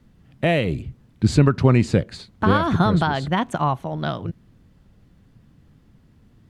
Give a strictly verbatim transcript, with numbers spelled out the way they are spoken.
A, December twenty-sixth. Ah, humbug. Christmas. That's awful. No.